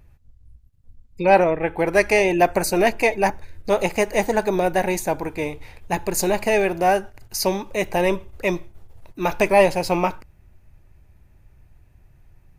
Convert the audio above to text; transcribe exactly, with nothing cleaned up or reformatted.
Claro, recuerda que las personas que las no, es que esto es lo que más da risa porque las personas que de verdad son están en, en más precarias, o sea, son más